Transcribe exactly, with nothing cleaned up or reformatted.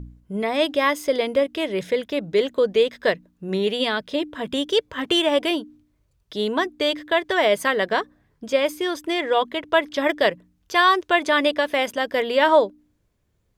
नए gas cylinder के refill के बिल को देखकर मेरी आँखें फटी की फटी रह गईं। कीमत देखकर तो ऐसा लगा जैसे उसने रॉकेट पर चढ़कर चाँद पर जाने का फैसला कर लिया हो!